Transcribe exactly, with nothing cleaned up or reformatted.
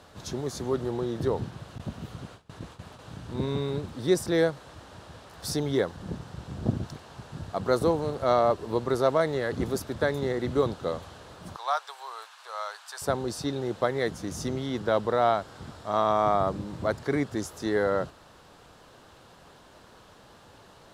к чему сегодня мы идем. Если в семье образован, в образование и воспитание ребенка вкладывают те самые сильные понятия семьи, добра, открытости,